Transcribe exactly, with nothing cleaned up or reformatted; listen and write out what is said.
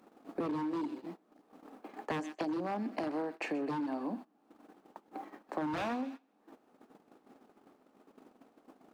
really mean? Does anyone ever truly know? For now,